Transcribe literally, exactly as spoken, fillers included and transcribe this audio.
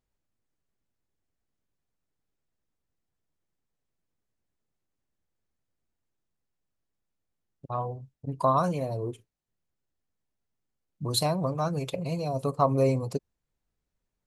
Đâu không có nha, buổi, buổi sáng vẫn có người trẻ nha, tôi không đi mà tôi